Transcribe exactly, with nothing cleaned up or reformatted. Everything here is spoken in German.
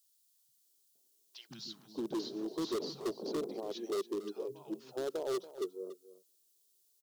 Die Besuche des Hofs sind die Geschichten haben aufgehört.